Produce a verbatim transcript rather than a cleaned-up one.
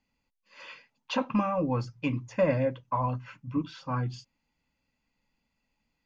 Chapman was interred at Brookside Cemetery.